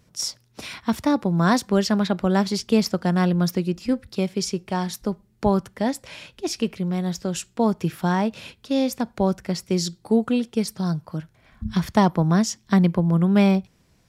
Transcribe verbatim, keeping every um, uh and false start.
Αυτά από μας. Μπορείς να μας απολαύσεις και στο κανάλι μας στο YouTube και φυσικά στο podcast και συγκεκριμένα στο Spotify και στα podcast της Google και στο Anchor. Αυτά από μας. Ανυπομονούμε